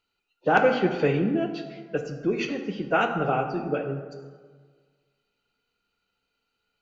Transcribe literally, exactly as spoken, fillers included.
Dadurch wird verhindert, dass die durchschnittliche Datenrate über einen